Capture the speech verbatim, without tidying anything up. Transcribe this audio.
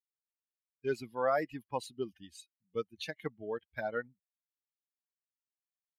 There's a variety of possibilities, but the checkerboard pattern